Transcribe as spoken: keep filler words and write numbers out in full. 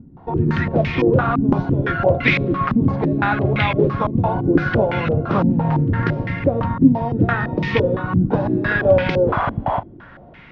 Capturado estoy por ti, busqué la luna, busco locos corazón. Capturado entero.